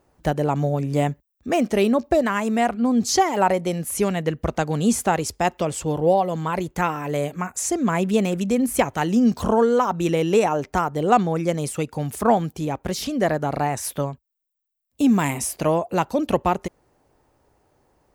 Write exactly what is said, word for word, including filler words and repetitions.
della moglie. Mentre in Oppenheimer non c'è la redenzione del protagonista rispetto al suo ruolo maritale, ma semmai viene evidenziata l'incrollabile lealtà della moglie nei suoi confronti, a prescindere dal resto. In Maestro, la controparte